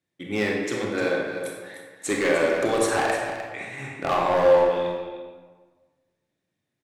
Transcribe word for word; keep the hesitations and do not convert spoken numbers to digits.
里面这么的这个多彩，然后